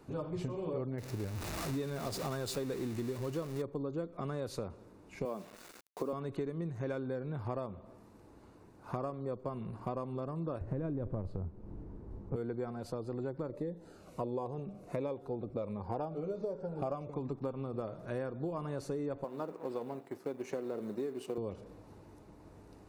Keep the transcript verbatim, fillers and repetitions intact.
Ya bir soru var. Örnektir yani. Yeni anayasayla ilgili. Hocam yapılacak anayasa şu an Kur'an-ı Kerim'in helallerini haram, haram yapan haramlarını da helal yaparsa, öyle bir anayasa hazırlayacaklar ki Allah'ın helal kıldıklarını haram, haram kıldıklarını da, eğer bu anayasayı yapanlar o zaman küfre düşerler mi diye bir soru var.